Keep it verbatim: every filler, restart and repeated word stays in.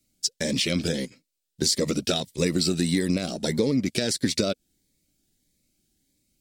and champagne. Discover the top flavors of the year now by going to Caskers dot com.